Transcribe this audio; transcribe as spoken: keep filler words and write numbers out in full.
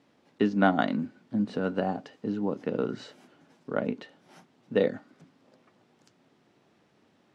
is nine, and so that is what goes right there.